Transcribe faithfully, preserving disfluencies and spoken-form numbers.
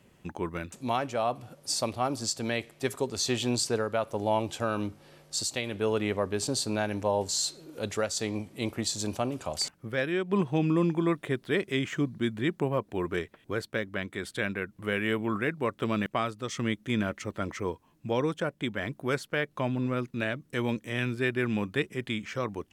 করবেন। My job sometimes is to make difficult decisions that are about the long-term sustainability of our business, and that involves addressing increases in funding costs. Variable home লোনগুলোর ক্ষেত্রে এই সুদ বৃদ্ধির প্রভাব পড়বে। Westpac ব্যাংকের standard variable rate বর্তমানে পাঁচ দশমিক তিন আট শতাংশ। বড় চারটি ব্যাংক ওয়েস্টপ্যাক, কমনওয়েলথ, ন্যাব এবং এএনজেড এর মধ্যে এটি সর্বোচ্চ।